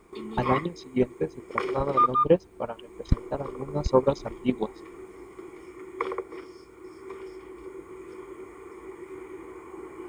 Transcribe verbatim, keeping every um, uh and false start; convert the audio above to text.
Al año siguiente se traslada a Londres para representar algunas obras antiguas.